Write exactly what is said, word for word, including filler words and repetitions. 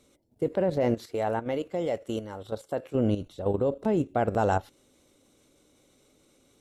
Té presència a l'Amèrica Llatina, als Estats Units, Europa i part de l'Àfrica.